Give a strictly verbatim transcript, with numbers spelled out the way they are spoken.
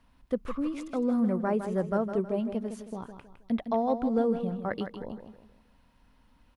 The priest alone arises above the rank of his flock, and all below him are equal.